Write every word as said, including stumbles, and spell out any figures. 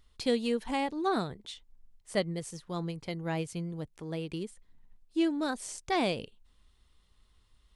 till you've had lunch," said Missus Wilmington, rising with the ladies. "You must stay."